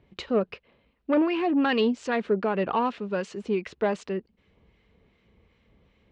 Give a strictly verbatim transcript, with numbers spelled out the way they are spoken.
took. When we had money, Cypher got it off of us, as he expressed it.